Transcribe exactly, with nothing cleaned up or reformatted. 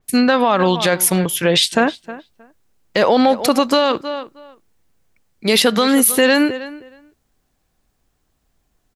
içinde var olacaksın bu süreçte. E, o noktada da yaşadığın hislerin